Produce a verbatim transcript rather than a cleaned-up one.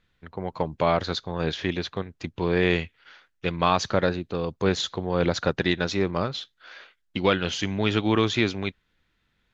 como comparsas, como desfiles con tipo de, de máscaras y todo, pues como de las Catrinas y demás. Igual no estoy muy seguro si es muy